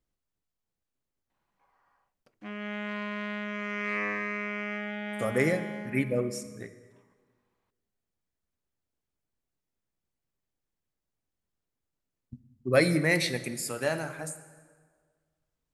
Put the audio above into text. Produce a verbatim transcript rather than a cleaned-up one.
السعودية غريبة أوي السعودية. دبي ماشي، لكن السعودية أنا حاسس.